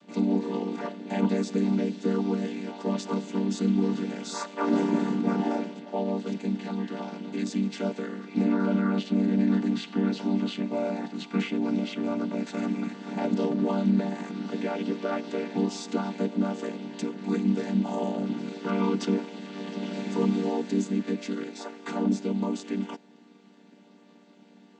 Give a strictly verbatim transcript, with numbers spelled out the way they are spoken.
And as they make their way across the frozen wilderness, all they can count on is each other. Never underestimate anything spirits will to survive, especially when they're surrounded by family. And the one man, I gotta get back there, will stop at nothing to bring them home. Road to From Walt Disney Pictures comes the most incredible